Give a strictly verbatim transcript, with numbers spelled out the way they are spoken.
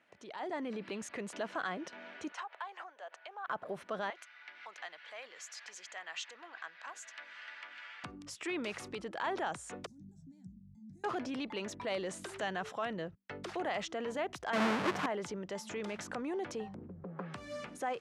die all deine Lieblingskünstler vereint, die Top hundert immer abrufbereit und eine Playlist, die sich deiner Stimmung anpasst? Streamix bietet all das. Höre die Lieblingsplaylists deiner Freunde oder erstelle selbst eine und teile sie mit der Streamix Community. Sei